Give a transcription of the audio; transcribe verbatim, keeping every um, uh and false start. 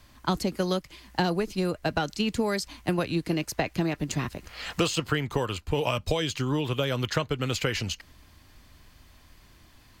I'll take a look uh, with you about detours and what you can expect coming up in traffic. The Supreme Court is po- uh, poised to rule today on the Trump administration's